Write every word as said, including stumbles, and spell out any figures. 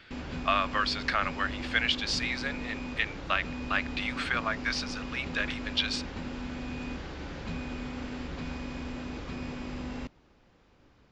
uh, versus kind of where he finished the season? And, and like, like, do you feel like this is a leap that even just...